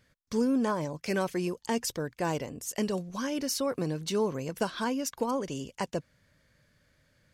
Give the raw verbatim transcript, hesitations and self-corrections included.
Blue Nile can offer you expert guidance and a wide assortment of jewelry of the highest quality at the